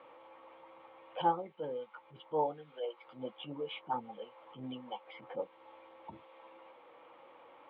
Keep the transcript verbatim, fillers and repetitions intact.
Carl Berg was born and raised in a Jewish family in New Mexico.